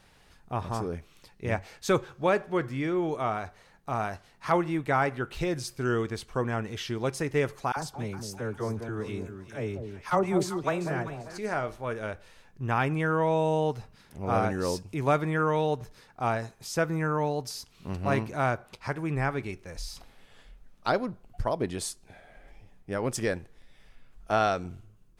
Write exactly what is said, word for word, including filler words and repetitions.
Uh-huh. Absolutely. Yeah. yeah. So what would you, uh, uh, how would you guide your kids through this pronoun issue? Let's say they have classmates that are going through a, a how do you explain that? So you have what, a nine-year-old, eleven-year-old, uh, eleven-year-old, uh, seven-year-olds. Mm-hmm. Like, uh, how do we navigate this? I would probably just, yeah, once again, um,